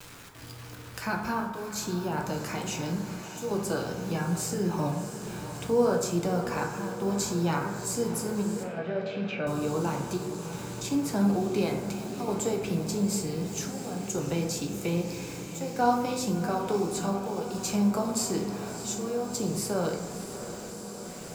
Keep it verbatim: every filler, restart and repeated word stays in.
卡帕多奇亚的凯旋，作者杨世宏。土耳其的卡帕多奇亚是知名的热气球游览地。清晨五点，天候最平静时，出门准备起飞。最高飞行高度超过一千公尺，所有景色